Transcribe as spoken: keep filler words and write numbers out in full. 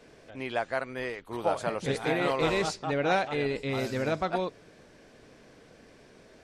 ni la carne cruda. Joder, o sea, los eres, eres, de verdad, eh, eh, de verdad, Paco...